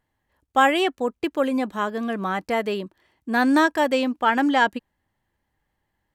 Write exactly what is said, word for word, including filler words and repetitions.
പഴയ പൊട്ടിപ്പൊളിഞ്ഞ ഭാഗങ്ങൾ മാറ്റാതെയും നന്നാക്കാതെയും പണം ലാഭി